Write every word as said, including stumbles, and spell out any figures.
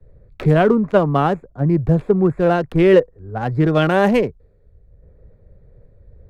खेळाडूंचा माज आणि धसमुसळा खेळ लाजिरवाणा आहे.